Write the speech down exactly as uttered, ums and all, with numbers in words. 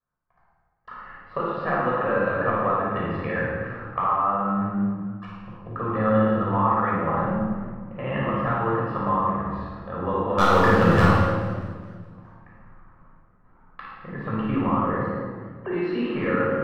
So let's just have a look at a, a couple other things here. Um, we'll go down into the monitoring one, and let's have a look at some monitors. Uh, we'll, we'll have a look at some now. Here's some Q monitors. So you see here,